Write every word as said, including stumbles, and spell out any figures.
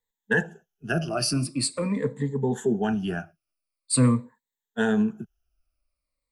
that, that license is only applicable for one year. So um,